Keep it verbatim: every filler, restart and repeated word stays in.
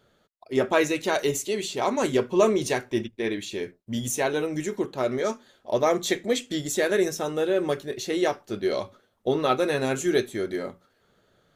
Yapay zeka eski bir şey ama yapılamayacak dedikleri bir şey. Bilgisayarların gücü kurtarmıyor. Adam çıkmış bilgisayarlar insanları makine şey yaptı diyor. Onlardan enerji üretiyor diyor.